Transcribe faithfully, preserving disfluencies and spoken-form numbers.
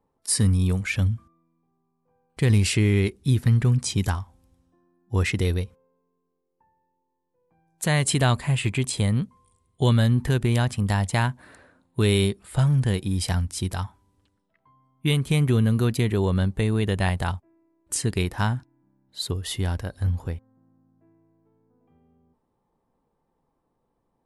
赐你永生。这里是一分钟祈祷，我是 David。 在祈祷开始之前，我们特别邀请大家为方的意向祈祷，愿天主能够借着我们卑微的代祷，赐给他所需要的恩惠。